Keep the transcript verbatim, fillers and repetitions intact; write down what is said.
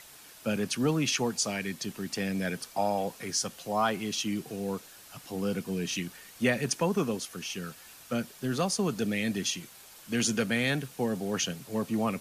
But it's really short-sighted to pretend that it's all a supply issue or a political issue. Yeah, it's both of those for sure, but there's also a demand issue. There's a demand for abortion, or if you want to